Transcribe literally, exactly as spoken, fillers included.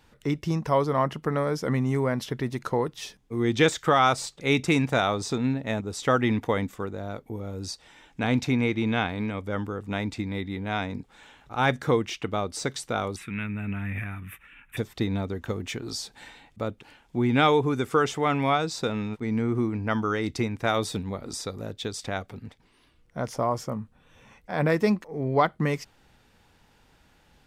eighteen thousand entrepreneurs. I mean, you and Strategic Coach. We just crossed eighteen thousand, and the starting point for that was nineteen eighty-nine, November of nineteen eighty-nine. I've coached about six thousand, and then I have fifteen other coaches. But we know who the first one was, and we knew who number eighteen thousand was, so that just happened. That's awesome. And I think what makes